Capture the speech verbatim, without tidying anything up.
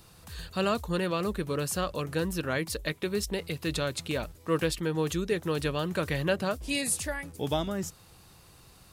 हलाक होने वालों के वरसा और गन्स राइट्स एक्टिविस्ट ने एहतजाज किया। प्रोटेस्ट में मौजूद एक नौजवान का कहना था, ओबामा इस